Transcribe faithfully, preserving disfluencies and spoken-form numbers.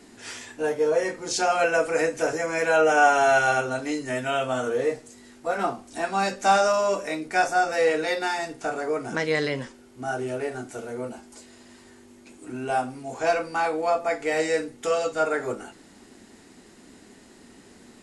La que habéis escuchado en la presentación era la, la niña y no la madre, ¿eh? Bueno, hemos estado en casa de Elena en Tarragona. María Elena. María Elena en Tarragona. La mujer más guapa que hay en todo Tarragona.